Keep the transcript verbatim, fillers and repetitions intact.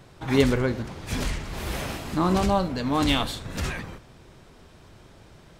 Bien, perfecto. No, no, no, demonios.